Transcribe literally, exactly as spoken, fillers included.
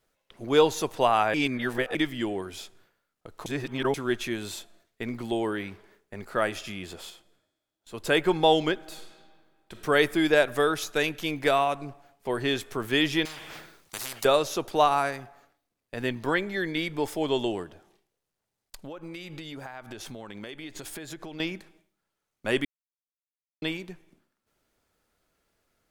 will supply in your vanity of yours according to your riches in glory in Christ Jesus. So take a moment to pray through that verse, thanking God for his provision, he does supply, and then bring your need before the Lord. What need do you have this morning? Maybe it's a physical need. Maybe it's a need.